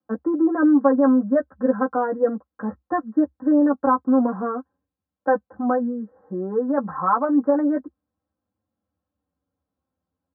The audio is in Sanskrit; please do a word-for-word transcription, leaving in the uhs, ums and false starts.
प्रतिदिनं वयं यत् गृहकार्यं कर्तव्यत्वेन प्राप्नुमः तत् मयि हेयभावं जनयति।